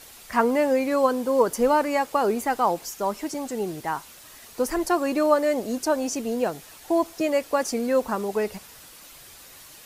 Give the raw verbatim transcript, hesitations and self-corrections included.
강릉의료원도 재활의학과 의사가 없어 휴진 중입니다. 또 삼척의료원은 이천이십이 년 호흡기 내과 진료 과목을